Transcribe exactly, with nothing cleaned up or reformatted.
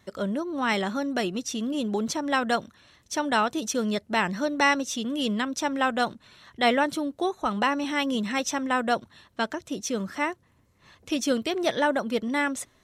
Ở nước ngoài là hơn bảy mươi chín nghìn bốn trăm lao động, trong đó thị trường Nhật Bản hơn ba mươi chín nghìn năm trăm lao động, Đài Loan Trung Quốc khoảng ba mươi hai nghìn hai trăm lao động và các thị trường khác. Thị trường tiếp nhận lao động Việt Nam